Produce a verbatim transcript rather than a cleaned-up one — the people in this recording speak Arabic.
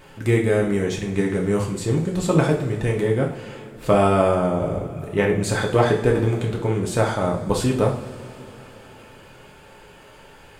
جيجا مية وعشرين جيجا مية وخمسين ممكن توصل لحد مئتين جيجا. ف يعني مساحة واحد تيرا دي ممكن تكون مساحة بسيطة